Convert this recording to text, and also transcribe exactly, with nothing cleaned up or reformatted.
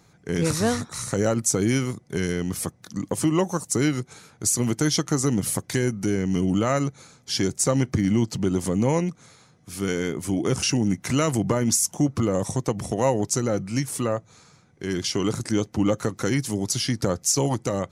גבר? חייל צעיר, אפילו לא כל כך צעיר, עשרים ותשע כזה, מפקד מעולל, שיצא מפעילות בלבנון, והוא איכשהו נקלע, והוא בא עם סקופ לאחות הבכורה, הוא רוצה להדליף לה, שהולכת להיות פעולה קרקעית, והוא רוצה שהיא תעצור את